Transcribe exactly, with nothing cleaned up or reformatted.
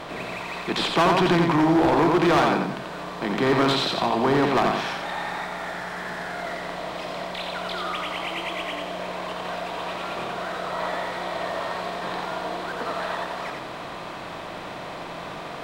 It sprouted and grew all over the island and gave us our way of life.